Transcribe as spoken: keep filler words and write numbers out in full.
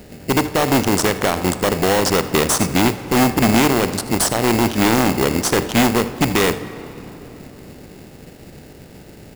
O deputado José Carlos Barbosa, P S B, foi o primeiro a discursar elogiando a iniciativa que deve